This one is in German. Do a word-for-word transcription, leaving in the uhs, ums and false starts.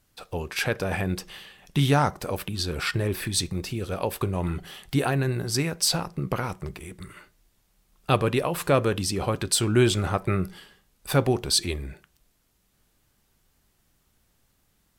Old Shatterhand die Jagd auf diese schnellfüßigen Tiere aufgenommen, die einen sehr zarten Braten geben. Aber die Aufgabe, die sie heute zu lösen hatten, verbot es ihnen.